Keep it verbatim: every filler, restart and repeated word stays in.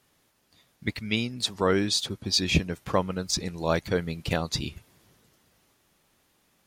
McMeans rose to a position of prominence in Lycoming County.